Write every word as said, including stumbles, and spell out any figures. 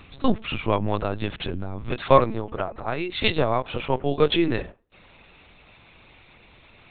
Znów przyszła młoda dziewczyna, wytwornie ubrana i siedziała przeszło pół godziny.